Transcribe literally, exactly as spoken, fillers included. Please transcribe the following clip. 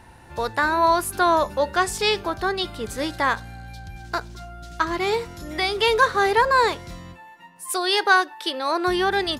ボタンを押すとおかしいことに気づいた。あ、あれ、電源が入らない。そういえば昨日の夜に